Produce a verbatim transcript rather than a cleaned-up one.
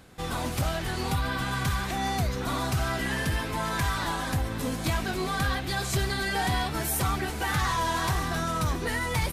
Envole-moi, envole-moi, regarde-moi bien, je ne le ressemble pas.